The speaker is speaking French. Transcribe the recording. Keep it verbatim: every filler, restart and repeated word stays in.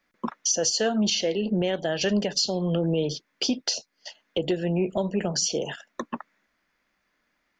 Sa sœur Michelle, mère d'un jeune garçon nommé Pete, est devenue ambulancière.